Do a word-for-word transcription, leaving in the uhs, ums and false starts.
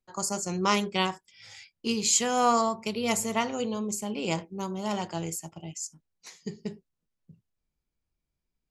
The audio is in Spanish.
cosas en Minecraft y yo quería hacer algo y no me salía, no me da la cabeza para eso.